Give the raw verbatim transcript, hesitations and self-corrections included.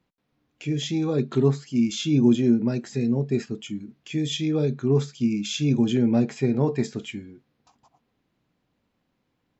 キューシーワイ クロスキー シーごじゅう マイク性能テスト中。キューシーワイ クロスキー シーごじゅう マイク性能テスト中。